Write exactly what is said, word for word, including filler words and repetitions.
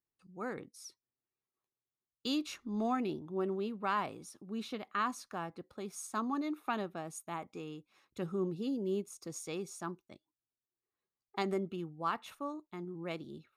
words. Each morning when we rise, we should ask God to place someone in front of us that day to whom He needs to say something, and then be watchful and ready